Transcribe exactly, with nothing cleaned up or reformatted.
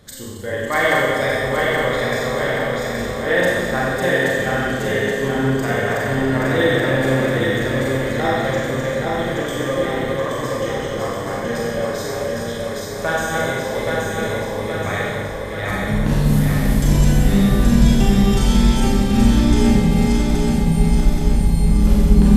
To verify your website, provide your website, provide your website, provide